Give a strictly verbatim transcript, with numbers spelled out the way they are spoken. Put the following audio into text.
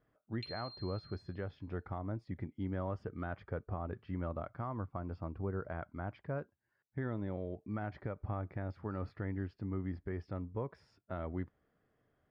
Reach out to us with suggestions or comments. You can email us at matchcutpod at gmail dot com or find us on Twitter at matchcut. Here on the old Matchcut podcast, we're no strangers to movies based on books. Uh, we've